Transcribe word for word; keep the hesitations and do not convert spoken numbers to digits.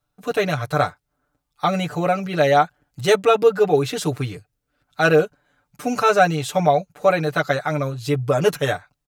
फोथायनो हाथारा! आंनि खौरां बिलाइआ जेब्लाबो गोबावैसो सौफैयो, आरो फुंखाजानि समाव फरायनो थाखाय आंनाव जेबोआनो थाया!